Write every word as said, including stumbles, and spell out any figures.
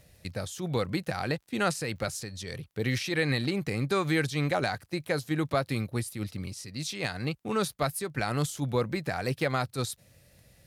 suborbitale fino a sei passeggeri. Per riuscire nell'intento, Virgin Galactic ha sviluppato in questi ultimi sedici anni uno spazioplano suborbitale chiamato